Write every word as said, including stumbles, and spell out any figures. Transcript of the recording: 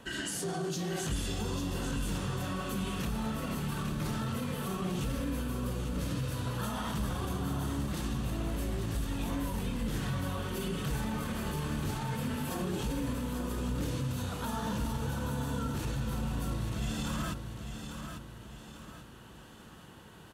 So just hold on, be coming for you. Every now be coming for you.